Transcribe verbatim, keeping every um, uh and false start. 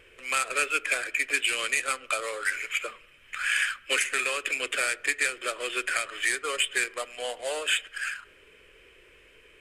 معرض تهدید جانی هم قرار گرفتم. مشکلات متعددی از لحاظ تغذیه داشته و ماهاش